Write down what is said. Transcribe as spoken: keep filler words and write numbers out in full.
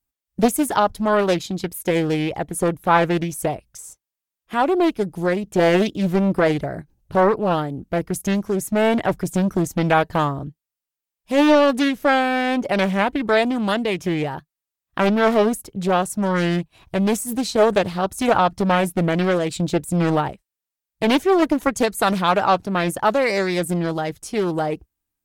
This is Optimal Relationships Daily, episode five eighty-six. How to Make a Great Day Even Greater, Part one, by Christine Klusman of Christine Klusman dot com. Hey, oldie friend, and a happy brand new Monday to ya. I'm your host, Joss Marie, and this is the show that helps you to optimize the many relationships in your life. And if you're looking for tips on how to optimize other areas in your life too, like